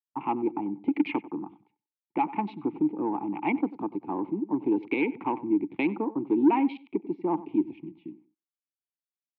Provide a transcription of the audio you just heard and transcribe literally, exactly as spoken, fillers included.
haben wir einen Ticketshop gemacht. Da kannst du für fünf Euro eine Eintrittskarte kaufen und für das Geld kaufen wir Getränke und vielleicht gibt es ja auch Käseschnittchen.